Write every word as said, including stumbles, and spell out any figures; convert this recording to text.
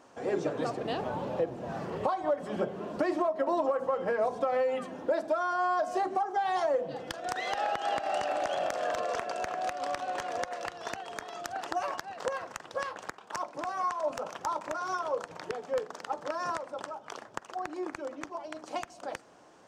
Here we go. Hi, you ready for this? Please welcome all the way from here off stage, Mister Sid Bowman! Clap, clap, clap! Applause! Applause! Yeah, good. Applause! Applause! What are you doing? You've got your text message.